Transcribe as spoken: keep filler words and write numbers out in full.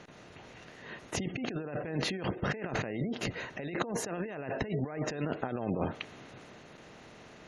Typique de la peinture pré-raphaélique, elle est conservée à la Tate Britain à Londres.